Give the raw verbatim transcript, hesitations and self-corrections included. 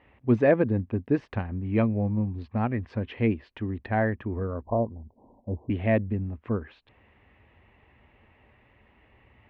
It was evident that this time the young woman was not in such haste to retire to her apartment as she had been the first.